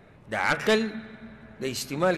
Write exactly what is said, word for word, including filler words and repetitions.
د عقل د استعمال